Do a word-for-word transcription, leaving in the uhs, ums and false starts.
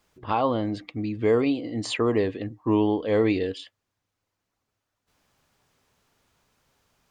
Pylons can be very insertive in rural areas.